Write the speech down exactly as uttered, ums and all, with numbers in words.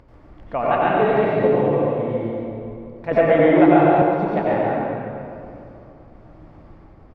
ก่อนหน้านั้นใครจะไปรู้ล่ะ